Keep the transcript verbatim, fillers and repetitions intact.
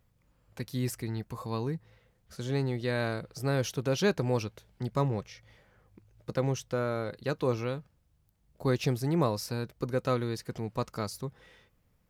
такие искренние похвалы. К сожалению, я знаю, что даже это может не помочь, потому что я тоже кое-чем занимался, подготавливаясь к этому подкасту.